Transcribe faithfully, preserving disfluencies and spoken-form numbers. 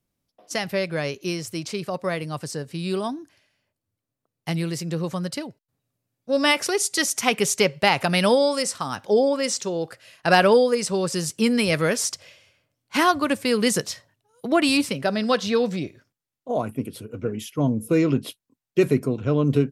Sam Fairgrey is the Chief Operating Officer for Yulong, and you're listening to Hoof on the Till. Well, Max, let's just take a step back. I mean, all this hype, all this talk about all these horses in the Everest, how good a field is it? What do you think? I mean, what's your view? Oh, I think it's a very strong field. It's difficult, Helen, to